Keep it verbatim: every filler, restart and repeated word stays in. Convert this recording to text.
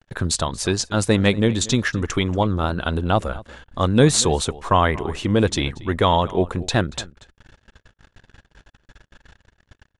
circumstances, as they make no distinction between one man and another, are no source of pride or humility, regard or contempt.